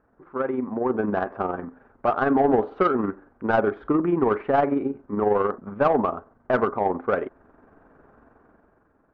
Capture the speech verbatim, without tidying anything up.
Freddy more than that time, but I'm almost certain neither Scooby nor Shaggy nor Velma ever call him Freddy.